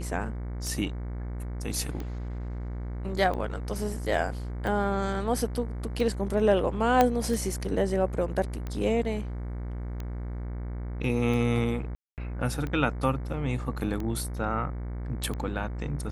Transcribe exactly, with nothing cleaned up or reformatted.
quizá. Sí, estoy seguro. Ya, bueno, entonces ya. Ah, no sé, ¿tú, tú quieres comprarle algo más? No sé si es que le has llegado a preguntar qué quiere. Eh, acerca de la torta me dijo que le gusta el chocolate, entonces